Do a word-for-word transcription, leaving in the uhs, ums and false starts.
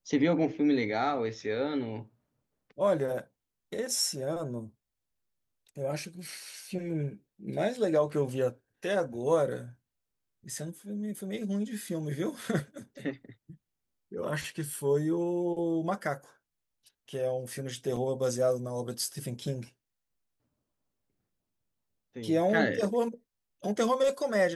Você viu algum filme legal esse ano? Olha, esse ano, eu acho que o filme mais legal que eu vi até agora, esse ano foi, meio- foi meio ruim de filme, viu? Eu acho que foi o Macaco, que é um filme de terror baseado na obra de Stephen King, que Sim. é um Cara, terror, é um terror meio comédia.